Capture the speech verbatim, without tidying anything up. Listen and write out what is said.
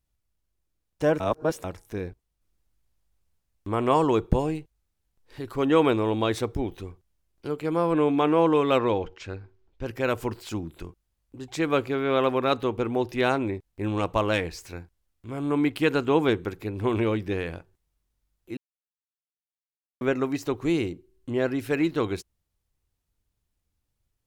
Terza parte. Manolo e poi? Il cognome non l'ho mai saputo. Lo chiamavano Manolo La Roccia, perché era forzuto. Diceva che aveva lavorato per molti anni in una palestra, ma non mi chieda dove perché non ne ho idea. Il averlo visto qui mi ha riferito che